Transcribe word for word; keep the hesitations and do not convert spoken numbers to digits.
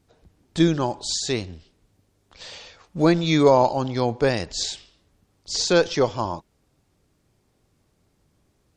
Do not sin. When you are on your beds, search your heart.